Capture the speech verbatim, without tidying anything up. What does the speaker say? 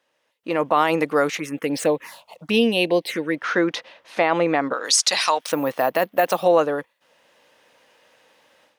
you know, buying the groceries and things. So being able to recruit family members to help them with that, that that's a whole other